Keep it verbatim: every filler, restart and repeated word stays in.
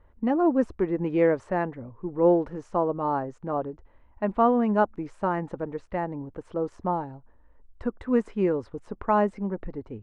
Nello whispered in the ear of Sandro, who rolled his solemn eyes, nodded, and following up these signs of understanding with a slow smile, took to his heels with surprising rapidity.